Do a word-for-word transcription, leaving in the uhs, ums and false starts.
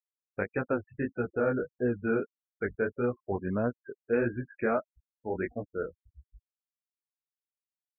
Sa capacité totale est de spectateurs pour des matchs et jusqu'à pour des concerts.